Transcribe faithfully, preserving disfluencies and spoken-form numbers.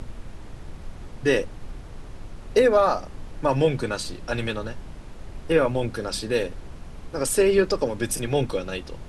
で、絵は、まあ文句なし、アニメのね。絵は文句なしで、なんか声優とかも別に文句はないと。